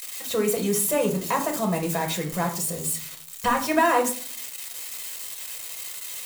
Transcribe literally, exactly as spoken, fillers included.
factories that use safe and ethical manufacturing practices. Pack your bags.